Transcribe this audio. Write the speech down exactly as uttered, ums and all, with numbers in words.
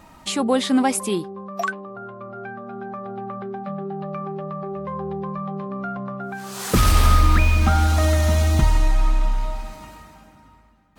Еще больше новостей.